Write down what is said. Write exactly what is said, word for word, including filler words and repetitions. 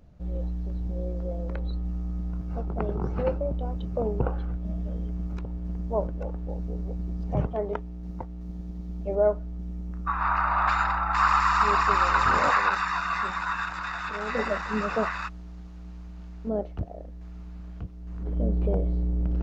estes misérios. Ok, server dot old. Whoa, whoa, whoa, whoa, whoa. Sky Thunder. Hero. Mud fire. What's this?